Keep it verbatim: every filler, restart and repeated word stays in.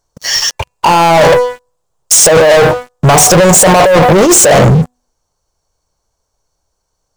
Uh, so there must have been some other reason.